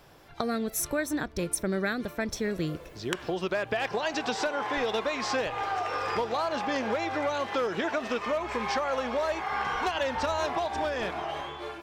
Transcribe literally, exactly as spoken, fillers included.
along with scores and updates from around the Frontier League. Zier pulls the bat back, lines it to center field, a base hit. Milan is being waved around third. Here comes the throw from Charlie White. Not in time, Bolts win.